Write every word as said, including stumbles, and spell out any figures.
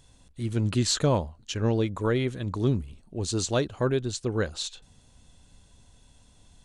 Even Giscard, generally grave and gloomy, was as light-hearted as the rest.